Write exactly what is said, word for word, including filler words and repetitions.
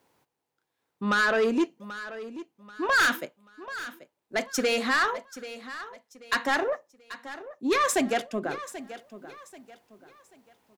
maaroye lit maafe laccire haw akar yaasa gertogal